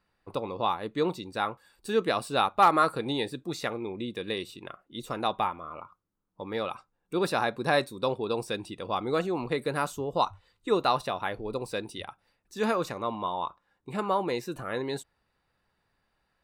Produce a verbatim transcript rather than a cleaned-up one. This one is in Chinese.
动的话，诶不用紧张，这就表示啊，爸妈肯定也是不想努力的类型啊，遗传到爸妈啦。哦，没有啦。如果小孩不太主动活动身体的话，没关系，我们可以跟他说话，诱导小孩活动身体啊。这就害我想到猫啊，你看猫每次躺在那边